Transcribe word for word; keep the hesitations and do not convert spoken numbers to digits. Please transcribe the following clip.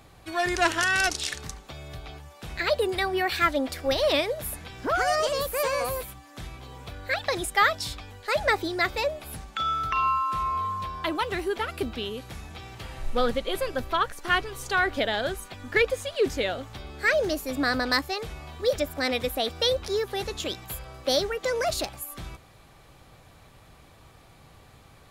Ready to hatch! I didn't know we were having twins. Hi, Nixus! Hi, Bunny Scotch. Hi, Muffy Muffins. I wonder who that could be. Well, if it isn't the Fox Pageant star kiddos, great to see you two. Hi, Missus Mama Muffin. We just wanted to say thank you for the treats. They were delicious.